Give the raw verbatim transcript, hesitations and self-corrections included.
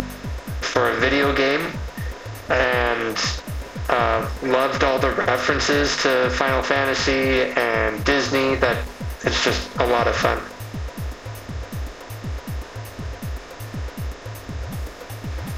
for a video game, and uh, loved all the references to Final Fantasy and Disney. That it's just a lot of fun.